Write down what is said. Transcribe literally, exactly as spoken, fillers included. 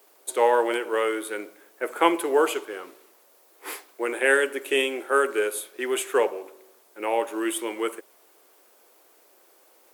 star when it rose, and have come to worship him. When Herod the king heard this, he was troubled, and all Jerusalem with him.